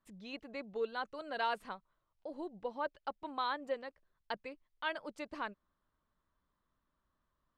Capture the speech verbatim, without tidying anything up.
ਗੀਤ ਦੇ ਬੋਲਾਂ ਤੋਂ ਨਾਰਾਜ਼ ਹਾਂ। ਉਹ ਬਹੁਤ ਅਪਮਾਨਜਨਕ ਅਤੇ ਅਣਉਚਿਤ ਹਨ।